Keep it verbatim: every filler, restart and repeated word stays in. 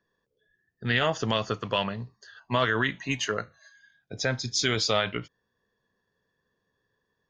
In the aftermath of the bombing, Marguerite Pitre attempted suicide but